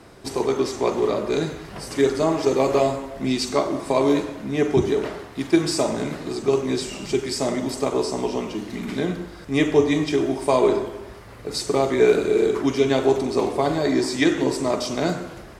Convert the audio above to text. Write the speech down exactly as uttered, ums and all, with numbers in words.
Stałego składu Rady stwierdzam, że Rada Miejska uchwały nie podjęła i tym samym, zgodnie z przepisami ustawy o samorządzie gminnym, niepodjęcie uchwały w sprawie udzielenia wotum zaufania jest jednoznaczne